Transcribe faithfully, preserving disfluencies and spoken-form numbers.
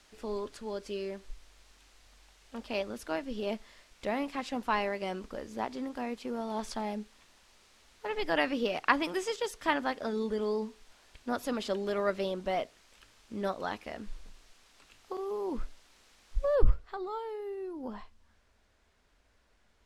full towards you. Okay, let's go over here. Don't catch on fire again, because that didn't go too well last time. What have we got over here? I think this is just kind of like a little, not so much a little ravine, but not like a... Ooh. Woo. Hello.